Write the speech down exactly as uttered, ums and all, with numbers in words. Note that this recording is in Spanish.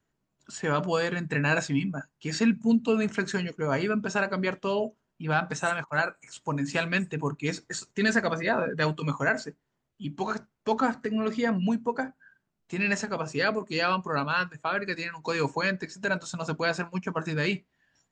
se va a poder entrenar a sí misma, que es el punto de inflexión, yo creo. Ahí va a empezar a cambiar todo y va a empezar a mejorar exponencialmente, porque es, es- tiene esa capacidad de, de automejorarse. Y pocas, pocas tecnologías, muy pocas, tienen esa capacidad porque ya van programadas de fábrica, tienen un código fuente, etcétera, entonces no se puede hacer mucho a partir de ahí.